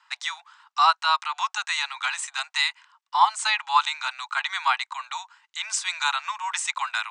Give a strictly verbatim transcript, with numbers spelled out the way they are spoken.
ಆದಾಗ್ಯೂ ಆತ ಪ್ರಬುದ್ಧತೆಯನ್ನು ಗಳಿಸಿದಂತೆ ಆನ್ಸೈಡ್ ಬೌಲಿಂಗ್ ಅನ್ನು ಕಡಿಮೆ ಮಾಡಿಕೊಂಡು ಇನ್ ಸ್ವಿಂಗರ್ ಅನ್ನು ರೂಢಿಸಿಕೊಂಡರು.